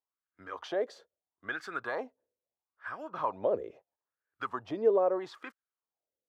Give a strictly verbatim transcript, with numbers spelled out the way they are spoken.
Milkshakes? Minutes in the day? How about money? The Virginia Lottery's fifty